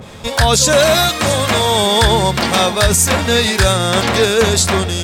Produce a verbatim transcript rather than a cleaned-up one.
Aşık olup hevesin eyrem geçtuni